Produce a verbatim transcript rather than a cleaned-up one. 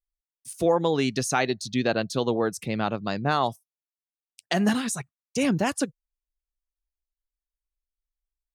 formally decided to do that until the words came out of my mouth. And then I was like, damn, that's a